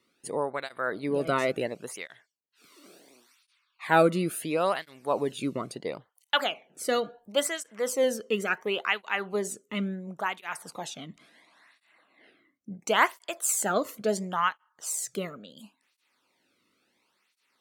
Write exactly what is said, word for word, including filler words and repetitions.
or whatever, you will die at the end of this year. How do you feel, and what would you want to do? Okay, so this is this is exactly I I was I'm glad you asked this question. Death itself does not scare me.